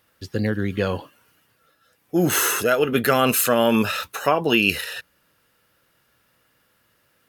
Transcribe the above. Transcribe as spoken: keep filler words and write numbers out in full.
does the nerdery go? Oof, that would have been gone from probably